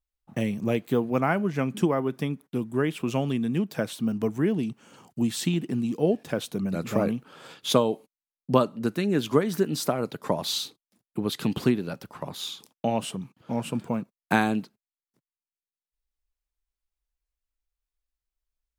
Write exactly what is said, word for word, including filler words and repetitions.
Hey, like uh, when I was young too, I would think the grace was only in the New Testament, but really we see it in the Old Testament. That's Johnny. Right. So, but the thing is, grace didn't start at the cross. It was completed at the cross. Awesome. Awesome point. And